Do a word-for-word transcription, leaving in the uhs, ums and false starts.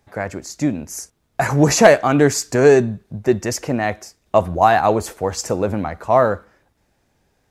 graduate students. I wish I understood the disconnect of why I was forced to live in my car.